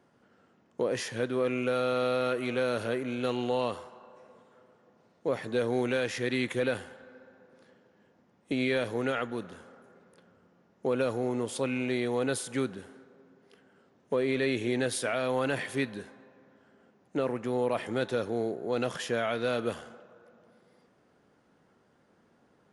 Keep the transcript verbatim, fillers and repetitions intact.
وأشهد أن لا إله إلا الله وحده لا شريك له إياه نعبد وله نصلي ونسجد وإليه نسعى ونحفد نرجو رحمته ونخشى عذابه.